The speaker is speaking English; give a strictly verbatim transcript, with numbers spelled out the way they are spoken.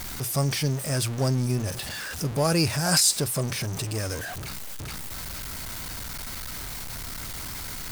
to function as one unit. The body has to function together.